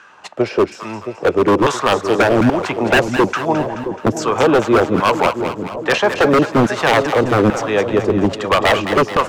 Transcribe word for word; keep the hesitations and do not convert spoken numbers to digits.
beschützen. Er würde Russland sogar ermutigen, das zu tun und zur Hölle sie aus ihm aufordnen. Der Chef der Münchner Sicherheitskonferenz reagierte nicht überrascht. Christoph